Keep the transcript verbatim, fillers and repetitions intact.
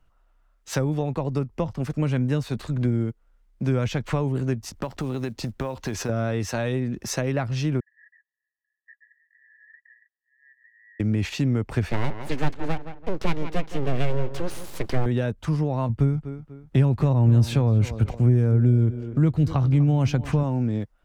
ça ouvre encore d'autres portes. En fait, moi, j'aime bien ce truc de, de à chaque fois ouvrir des petites portes, ouvrir des petites portes, et ça, et ça, ça élargit le... Et mes films préférés. C'est de trouver une qualité qui nous réunit tous, c'est qu'il y a toujours un peu, et encore, hein, bien sûr, je peux trouver le, le contre-argument à chaque fois, hein, mais